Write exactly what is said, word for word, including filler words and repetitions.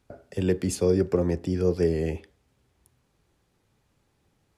el episodio prometido de